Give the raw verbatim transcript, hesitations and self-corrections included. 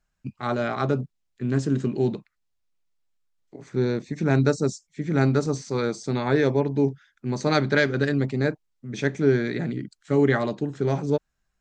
على عدد الناس اللي في الأوضة. وفي في في الهندسة في في الهندسة الص- الصناعية برضو، المصانع بتراقب أداء الماكينات بشكل يعني فوري على طول في لحظة.